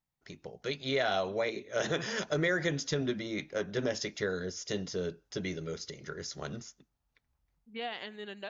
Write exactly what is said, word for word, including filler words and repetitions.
people. But yeah, white uh, Americans tend to be uh, domestic terrorists tend to to be the most dangerous ones. Yeah, and then ano